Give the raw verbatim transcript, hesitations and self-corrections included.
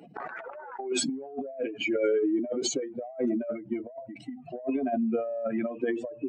It's the old adage, uh, you never say die, you never give up, you keep plugging, and, uh, you know, days like this